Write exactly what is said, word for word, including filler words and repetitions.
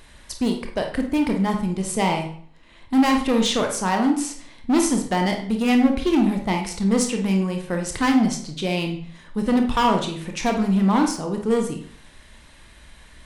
speak, but could think of nothing to say, and after a short silence, Missus Bennet began repeating her thanks to Mister Bingley for his kindness to Jane, with an apology for troubling him also with Lizzie.